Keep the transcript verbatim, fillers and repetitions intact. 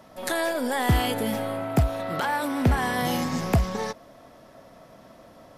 geleiden.